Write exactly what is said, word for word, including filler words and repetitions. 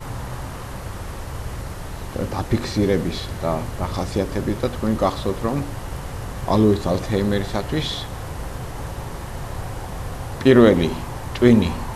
დაფიქსირების და დახასიათებით და თქვენ გახსოვთ რომ ალოის ალცჰაიმერისათვის პირველი ტვინი